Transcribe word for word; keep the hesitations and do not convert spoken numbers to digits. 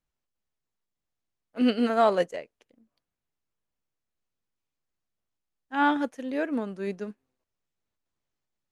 Ne olacak? Aa, hatırlıyorum, onu duydum.